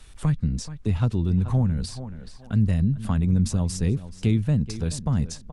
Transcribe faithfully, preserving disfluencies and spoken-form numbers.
Frightened, they huddled in the corners, and then, finding themselves safe, gave vent to their spite.